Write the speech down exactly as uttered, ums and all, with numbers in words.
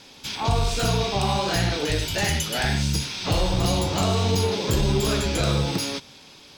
Also a ball and a whip that cracks. Ho, ho, ho, who would go?